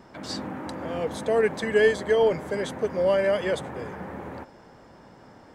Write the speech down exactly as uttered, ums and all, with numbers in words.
Uh, started two days ago and finished putting the line out yesterday.